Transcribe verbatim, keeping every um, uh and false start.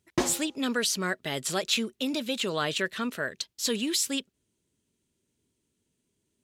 Sleep Number smart beds let you individualize your comfort, so you sleep